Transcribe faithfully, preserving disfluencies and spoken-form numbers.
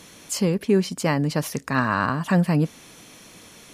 비우시지 않으셨을까 상상이